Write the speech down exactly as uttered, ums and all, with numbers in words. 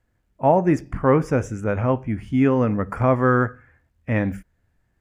all these processes that help you heal and recover and